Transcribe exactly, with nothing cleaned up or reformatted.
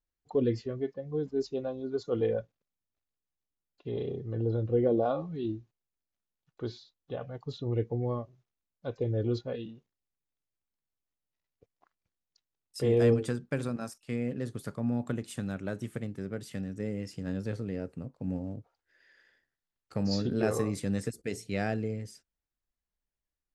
colección que tengo es de Cien años de soledad, que me los han regalado y pues ya me acostumbré como a, a tenerlos ahí. Sí, hay Pero muchas personas que les gusta como coleccionar las diferentes versiones de Cien años de soledad, ¿no? Como, como sí, las yo, ediciones especiales.